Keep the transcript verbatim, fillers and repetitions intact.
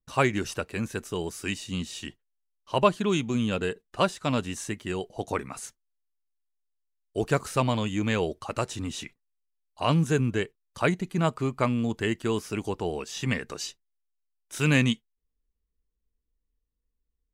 配慮した建設を推進し、幅広い分野で確かな実績を誇ります。お客様の夢を形にし、安全で快適な空間を提供することを使命とし、常に